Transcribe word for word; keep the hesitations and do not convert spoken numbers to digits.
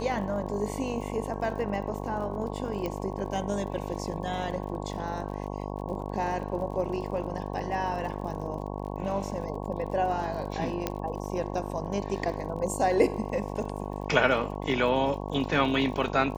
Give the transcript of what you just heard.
ya, ¿no? Entonces sí, sí, esa parte me ha costado mucho y estoy tratando de perfeccionar, escuchar, buscar cómo corrijo algunas palabras cuando no se me, se me traba, hay, hay cierta fonética que no me sale. Entonces, Claro, y luego un tema muy importante